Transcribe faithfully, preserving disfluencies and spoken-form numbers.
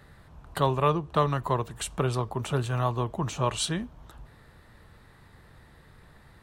Caldrà adoptar un acord exprés del Consell General del Consorci?